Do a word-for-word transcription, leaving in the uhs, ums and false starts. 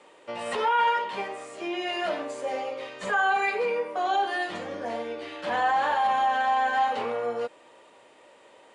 So I can see you and say sorry for the delay. I